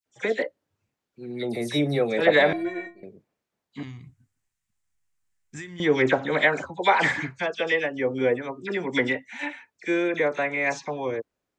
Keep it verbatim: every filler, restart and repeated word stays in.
Phết đấy. Mình thấy gym nhiều người tập em... ừ. Gym nhiều người tập nhưng mà em lại không có bạn cho nên là nhiều người nhưng mà cũng như một mình ấy, cứ đeo tai nghe xong rồi